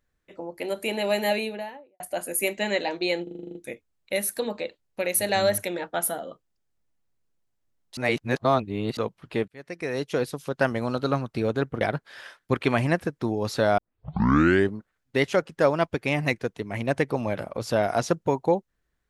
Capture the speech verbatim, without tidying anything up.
como que no tiene buena vibra y hasta se siente en el ambiente. Es como que por ese lado es Ujú. que me ha pasado. Ahí tienes razón, y eso, porque fíjate que de hecho eso fue también uno de los motivos del programa, porque imagínate tú, o sea, eh, de hecho aquí te hago una pequeña anécdota, imagínate cómo era, o sea, hace poco.